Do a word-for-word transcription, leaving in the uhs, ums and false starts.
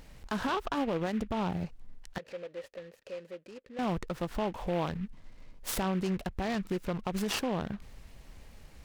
A half hour went by, and from a distance came the deep note of a foghorn, sounding apparently from up the shore.